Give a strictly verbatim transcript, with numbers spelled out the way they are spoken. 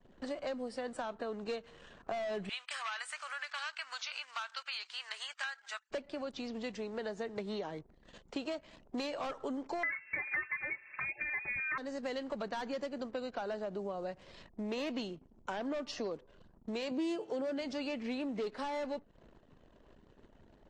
जो एम हुसैन साहब थे उनके ड्रीम के हवाले से, उन्होंने कहा कि मुझे इन बातों पे यकीन नहीं था जब तक कि वो चीज मुझे ड्रीम में नजर नहीं आई, ठीक है नहीं, और उनको आने से पहले इनको बता दिया था कि तुम पे कोई काला जादू हुआ हुआ है। May be, I am not sure, may be उन्होंने जो ये ड्रीम देखा है वो